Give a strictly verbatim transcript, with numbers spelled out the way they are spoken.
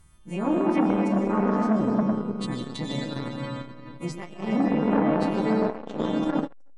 The only thing you can do to their is that you